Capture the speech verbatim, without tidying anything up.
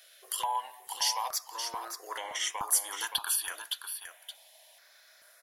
braun, schwarzbraun oder schwarz-violett gefärbt.